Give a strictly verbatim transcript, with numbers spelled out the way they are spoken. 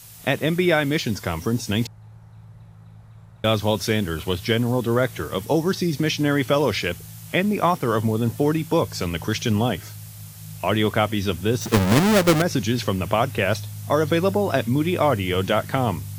At M B I Missions Conference nineteen Oswald Sanders was General Director of Overseas Missionary Fellowship and the author of more than forty books on the Christian life. Audio copies of this and many other messages from the podcast are available at moody audio dot com.